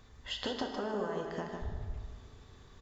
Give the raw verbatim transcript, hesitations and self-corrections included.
что такое лайка